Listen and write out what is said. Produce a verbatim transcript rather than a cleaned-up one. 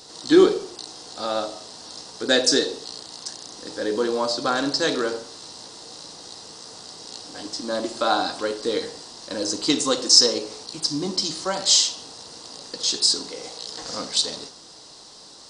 do it. Uh, but that's it. If anybody wants to buy an Integra, nineteen ninety-five, right there. And as the kids like to say, it's minty fresh. That shit's so gay. I don't understand it.